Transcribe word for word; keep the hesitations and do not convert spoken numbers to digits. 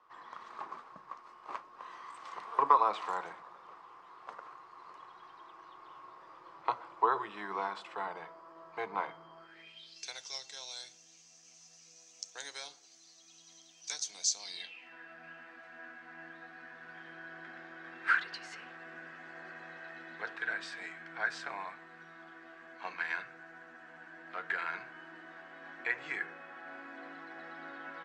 What about last Friday? Huh? Where were you last Friday? Midnight. ten o'clock L A. Ring a bell? That's when I saw you. Who did you see? What did I see? I saw a man, a gun, and you.